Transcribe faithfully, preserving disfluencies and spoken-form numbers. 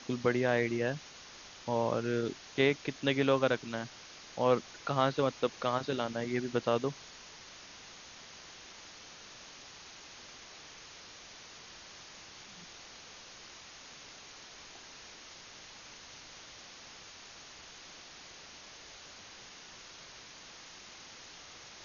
बिल्कुल बढ़िया आइडिया है। और केक कितने किलो का रखना है, और कहाँ से, मतलब कहाँ से लाना है ये भी बता दो।